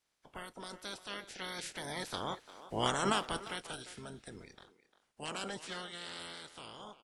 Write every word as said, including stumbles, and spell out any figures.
아파트먼트 설치를 실행해서 원하는 아파트를 찾으시면 됩니다. 원하는 지역에서